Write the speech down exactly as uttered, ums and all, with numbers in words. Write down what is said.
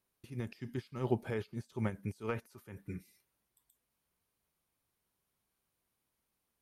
in den typischen europäischen Instrumenten zurechtzufinden.